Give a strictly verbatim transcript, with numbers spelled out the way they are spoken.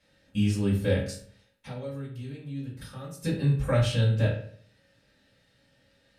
easily fixed. However, giving you the constant impression that